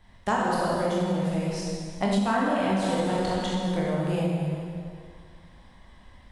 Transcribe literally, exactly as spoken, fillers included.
That was what writ in her face, and she finally answered it by touching the girl again.